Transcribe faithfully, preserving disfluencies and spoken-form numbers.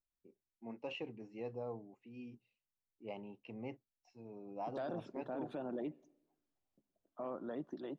منتشر بزيادة، وفي يعني كمية، آه، انت عدد أنا عارف انت عارف سمعته. انا لقيت اه لقيت لقيت